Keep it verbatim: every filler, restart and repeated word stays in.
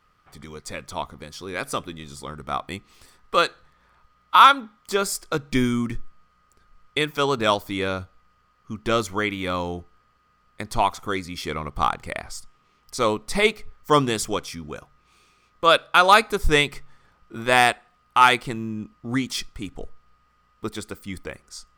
to do a TED Talk eventually. That's something you just learned about me. But I'm just a dude in Philadelphia who does radio and talks crazy shit on a podcast. So take from this what you will. But I like to think that I can reach people with just a few things.